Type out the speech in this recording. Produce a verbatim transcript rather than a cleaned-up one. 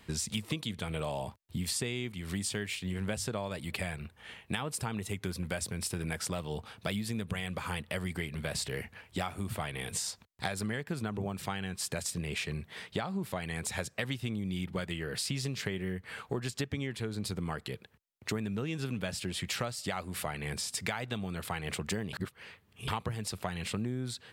You think you've done it all. You've saved, you've researched, and you've invested all that you can. Now it's time to take those investments to the next level by using the brand behind every great investor, Yahoo Finance. As America's number one finance destination, Yahoo Finance has everything you need, whether you're a seasoned trader or just dipping your toes into the market. Join the millions of investors who trust Yahoo Finance to guide them on their financial journey. Comprehensive financial news,